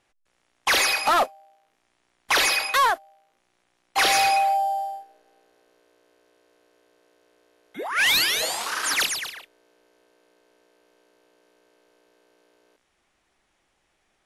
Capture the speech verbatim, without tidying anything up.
Up! Up!